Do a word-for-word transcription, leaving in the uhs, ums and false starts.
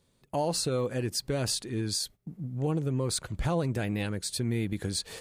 also, at its best, is one of the most compelling dynamics to me, because